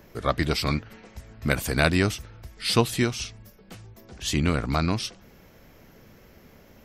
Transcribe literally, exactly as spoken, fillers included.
rápido son mercenarios, socios, sino hermanos,